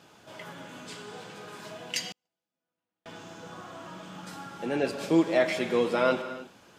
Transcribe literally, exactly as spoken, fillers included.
And then this boot actually goes on